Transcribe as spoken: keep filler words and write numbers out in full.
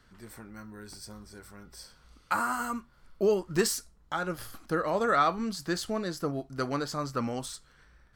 Different members, it sounds different. Um, well, this out of their all their albums, this one is the the one that sounds the most